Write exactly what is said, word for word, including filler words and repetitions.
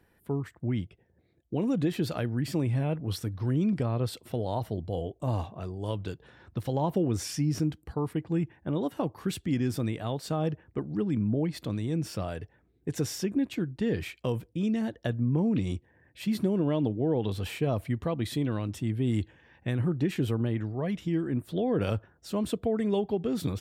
first week. One of the dishes I recently had was the Green Goddess Falafel Bowl. Oh, I loved it. The falafel was seasoned perfectly, and I love how crispy it is on the outside, but really moist on the inside. It's a signature dish of Einat Admony. She's known around the world as a chef. You've probably seen her on T V, and her dishes are made right here in Florida, so I'm supporting local business.